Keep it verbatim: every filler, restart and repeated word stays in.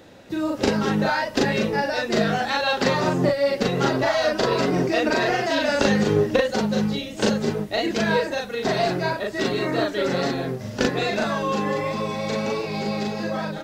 To my dad train, elevator, elevator, in my bedroom, you can ride an elevator. There's after Jesus, and he is everywhere, and he is everywhere. Hello.